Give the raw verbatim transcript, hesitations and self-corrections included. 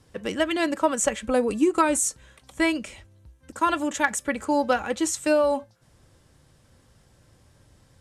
But let me know in the comments section below what you guys think. The carnival track's pretty cool, but I just feel